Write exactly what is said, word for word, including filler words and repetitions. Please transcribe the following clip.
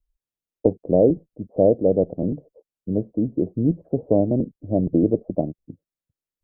Obgleich die Zeit leider drängt, möchte ich es nicht versäumen, Herrn Weber zu danken.